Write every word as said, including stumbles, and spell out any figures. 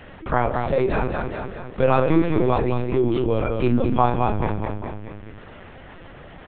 proud to say that, but I do feel like these deals were in the pipeline.